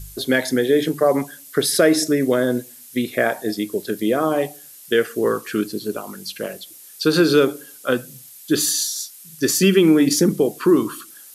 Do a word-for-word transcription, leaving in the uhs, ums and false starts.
this maximization problem precisely when V hat is equal to V I, therefore truth is a dominant strategy. So this is a, a deceivingly simple proof